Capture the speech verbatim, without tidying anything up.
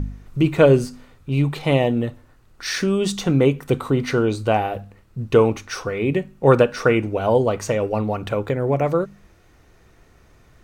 because you can choose to make the creatures that don't trade or that trade well, like say a one one token or whatever,